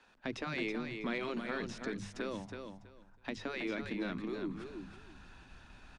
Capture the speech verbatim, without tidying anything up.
I tell you, I tell you my own my heart own stood still. still. I tell you, I, I could not move. move.